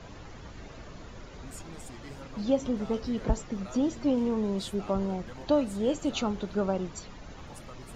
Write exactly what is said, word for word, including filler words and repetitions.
Если ты такие простые действия не умеешь выполнять, то есть о чем тут говорить.